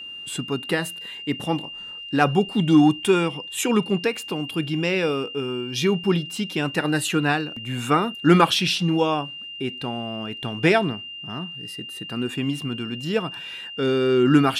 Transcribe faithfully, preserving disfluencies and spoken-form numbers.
ce podcast et prendre là beaucoup de hauteur sur le contexte, entre guillemets, euh, euh, géopolitique et international du vin. Le marché chinois est en, est en berne, hein, et c'est, c'est un euphémisme de le dire. Euh, le marché